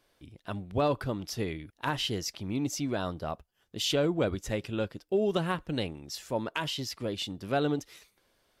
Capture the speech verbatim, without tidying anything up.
And welcome to Ashes Community Roundup, the show where we take a look at all the happenings from Ashes Creation development